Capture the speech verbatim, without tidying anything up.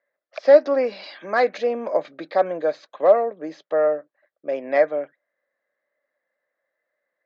Sadly, my dream of becoming a squirrel whisperer may never